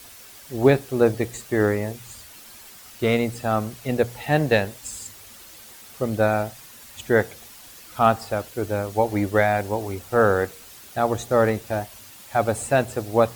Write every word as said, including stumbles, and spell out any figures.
with lived experience, gaining some independence from the strict concept or the what we read, what we heard. Now we're starting to have a sense of what